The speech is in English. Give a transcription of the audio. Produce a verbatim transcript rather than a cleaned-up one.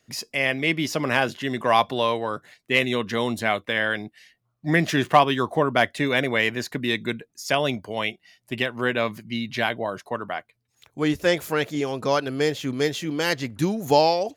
and maybe someone has Jimmy Garoppolo or Daniel Jones out there, and Minshew is probably your quarterback too. Anyway, this could be a good selling point to get rid of the Jaguars quarterback. What do you think, Frankie, on Gardner Minshew? Minshew Magic Duval?